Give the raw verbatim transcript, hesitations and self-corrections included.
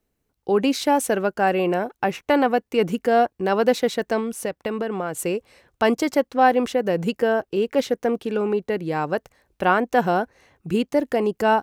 ओडिशा सर्वकारेण अष्टनवत्यधिक नवदशशतं सेप्टेम्बर् मासे पञ्चचत्वारिंशदधिक एकशतं किलोमीटर् यावत् प्रान्तः भितर्कनिका